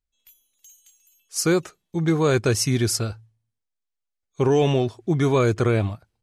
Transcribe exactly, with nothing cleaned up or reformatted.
Сет убивает Осириса. Ромул убивает Рема.